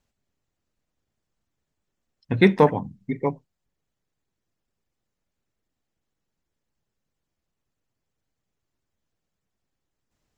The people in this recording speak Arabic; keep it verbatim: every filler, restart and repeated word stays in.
اكيد طبعا، اكيد طبعا.